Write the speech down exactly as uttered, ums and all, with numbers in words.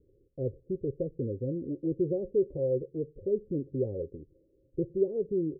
of supersessionism, which is also called replacement theology. This theology